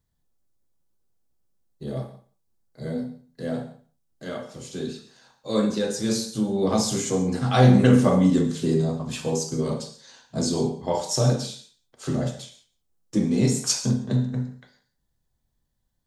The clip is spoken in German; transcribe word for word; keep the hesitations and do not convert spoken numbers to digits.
Ja, äh, ja, ja, verstehe ich. Und jetzt wirst du, hast du schon eigene Familienpläne, habe ich rausgehört. Also Hochzeit, vielleicht demnächst.